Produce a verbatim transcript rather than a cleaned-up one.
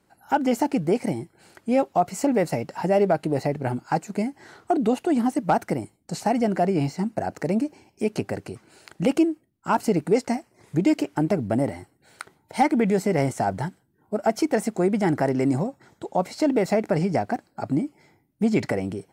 अब जैसा कि देख रहे हैं ये ऑफिशियल वेबसाइट हजारीबाग की वेबसाइट पर हम आ चुके हैं और दोस्तों यहाँ से बात करें तो सारी जानकारी यहीं से हम प्राप्त करेंगे एक एक करके। लेकिन आपसे रिक्वेस्ट है वीडियो के अंत तक बने रहें, फेक वीडियो से रहें सावधान और अच्छी तरह से कोई भी जानकारी लेनी हो तो ऑफिशियल वेबसाइट पर ही जाकर अपनी विजिट करेंगे।